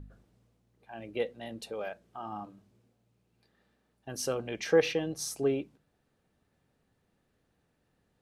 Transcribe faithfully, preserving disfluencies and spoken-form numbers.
kind of getting into it. Um, and so nutrition, sleep,